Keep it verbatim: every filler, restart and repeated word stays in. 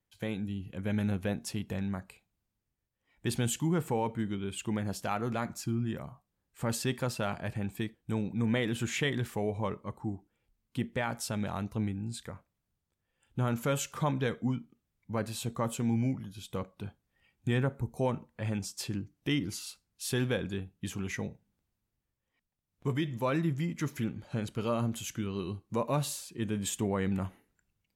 vanlige af hvad man er vant til i Danmark. Hvis man skulle have forebygget det, skulle man have startet langt tidligere, for at sikre sig, at han fik nogle normale sociale forhold og kunne gebærde sig med andre mennesker. Når han først kom derud, var det så godt som umuligt at stoppe det, netop på grund af hans til dels selvvalgte isolation. Hvorvidt voldelig videofilm havde inspireret ham til skyderiet, var også et af de store emner.